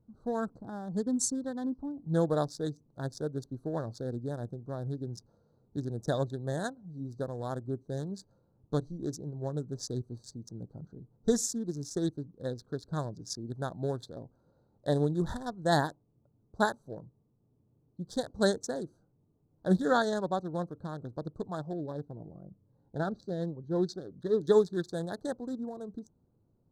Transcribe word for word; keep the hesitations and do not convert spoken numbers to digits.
for uh, Higgins' seat at any point? No, but I'll say, I've said this before, and I'll say it again. I think Brian Higgins is an intelligent man. He's done a lot of good things, but he is in one of the safest seats in the country. His seat is as safe as, as Chris Collins' seat, if not more so. And when you have that platform, you can't play it safe. And here I am about to run for Congress, about to put my whole life on the line. And I'm saying, well, Joe's, Joe, Joe's here saying, I can't believe you want to impeach.